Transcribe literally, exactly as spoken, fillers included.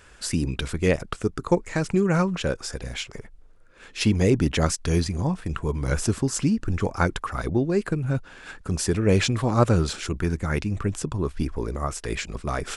seem to forget that the cook has neuralgia," said Eshley. "She may be just dozing off into a merciful sleep, and your outcry will waken her. Consideration for others should be the guiding principle of people in our station of life.